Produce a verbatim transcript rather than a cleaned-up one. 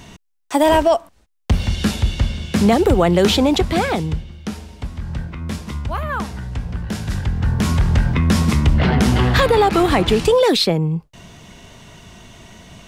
肌ラボ Number one lotion in Japan. Wow! Hada Labo Hydrating Lotion.